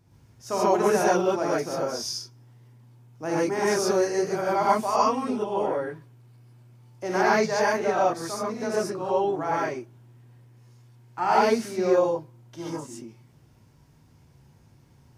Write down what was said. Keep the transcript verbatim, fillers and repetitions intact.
So, so what does that look like to us? Like, like man, so if, if I'm following the Lord and I jack it up or something doesn't go right, I feel guilty.